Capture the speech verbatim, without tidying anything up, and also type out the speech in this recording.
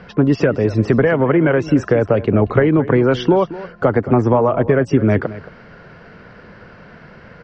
На десятое сентября во время российской атаки на Украину произошло, как это назвала оперативная